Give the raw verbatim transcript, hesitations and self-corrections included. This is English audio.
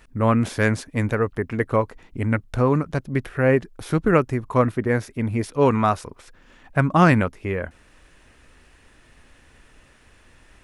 "Nonsense," interrupted Lecoq in a tone that betrayed superlative confidence in his own muscles. "Am I not here?"